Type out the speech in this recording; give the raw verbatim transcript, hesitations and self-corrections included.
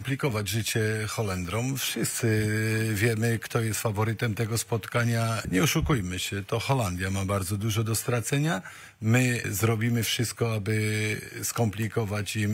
komplikować życie Holendrom. Wszyscy wiemy, kto jest faworytem tego spotkania. Nie oszukujmy się, to Holandia ma bardzo dużo do stracenia. My zrobimy wszystko, aby skomplikować im